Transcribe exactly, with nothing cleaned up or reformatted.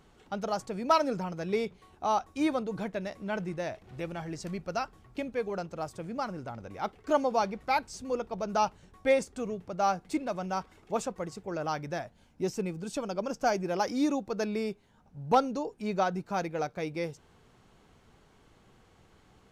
ಅಂತಾರಾಷ್ಟ್ರೀಯ ವಿಮಾನ ನಿಲ್ದಾಣದಲ್ಲಿ ಈ ಒಂದು ಘಟನೆ ನಡೆದಿದೆ. ದೇವನಹಳ್ಳಿ ಸಮೀಪದ ಕೆಂಪೇಗೌಡ ಅಂತಾರಾಷ್ಟ್ರೀಯ ವಿಮಾನ ನಿಲ್ದಾಣದಲ್ಲಿ ಅಕ್ರಮವಾಗಿ ಪ್ಯಾಕ್ಸ್ ಮೂಲಕ ಬಂದ ಪೇಸ್ಟ್ ರೂಪದ ಚಿನ್ನವನ್ನು ವಶಪಡಿಸಿಕೊಳ್ಳಲಾಗಿದೆ. ಎಸ್, ನೀವು ದೃಶ್ಯವನ್ನು ಗಮನಿಸ್ತಾ ಇದ್ದೀರಲ್ಲ, ಈ ರೂಪದಲ್ಲಿ ಬಂದು ಈಗ ಅಧಿಕಾರಿಗಳ ಕೈಗೆ